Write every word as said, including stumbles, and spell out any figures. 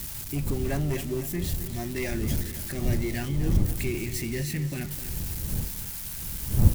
Y con grandes voces mandé a los caballerangos que ensillasen para